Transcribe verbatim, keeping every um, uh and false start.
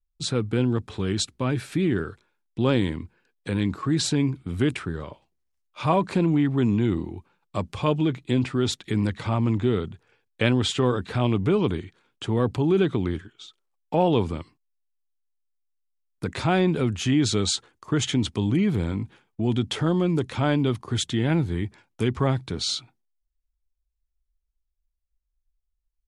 have been replaced by fear, blame, and increasing vitriol. How can we renew a public interest in the common good and restore accountability to our political leaders, all of them? The kind of Jesus Christians believe in will determine the kind of Christianity they practice.